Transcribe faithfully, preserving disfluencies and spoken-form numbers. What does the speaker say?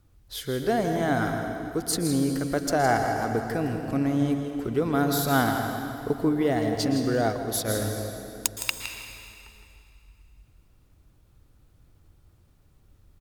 Srodan a otumi kapata abakam kono yi kodoma nso a okowi a nchen bra osare.